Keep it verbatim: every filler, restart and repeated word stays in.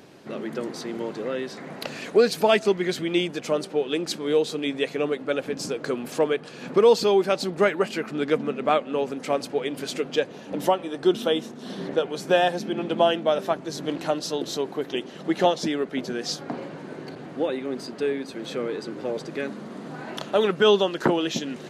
that we don't see more delays? Well, it's vital because we need the transport links, but we also need the economic benefits that come from it. But also we've had some great rhetoric from the government about northern transport infrastructure, and frankly the good faith that was there has been undermined by the fact this has been cancelled so quickly. We can't see a repeat of this. What are you going to do to ensure it isn't paused again? I'm going to build on the coalition